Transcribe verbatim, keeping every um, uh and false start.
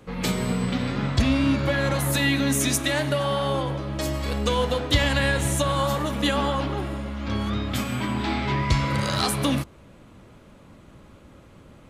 Pero sigo insistiendo que todo tiene solución. Hasta un